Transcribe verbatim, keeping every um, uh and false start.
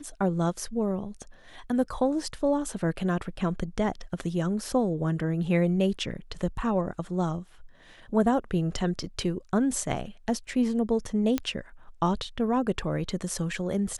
are love's world, and the coldest philosopher cannot recount the debt of the young soul wandering here in nature to the power of love, without being tempted to unsay, as treasonable to nature, aught derogatory to the social instinct.